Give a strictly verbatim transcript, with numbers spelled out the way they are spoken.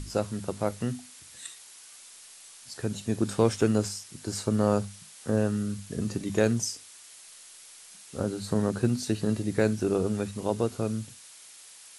Sachen verpacken. Das könnte ich mir gut vorstellen, dass das von einer ähm, Intelligenz, also so einer künstlichen Intelligenz oder irgendwelchen Robotern